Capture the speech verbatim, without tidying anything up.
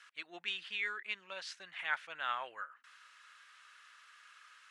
It will be here in less than half an hour.